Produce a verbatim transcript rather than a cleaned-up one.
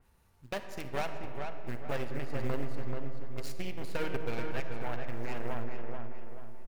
Betsy Bradley Bradley plays Missus Munson, is Steven Soderbergh next wife in real life.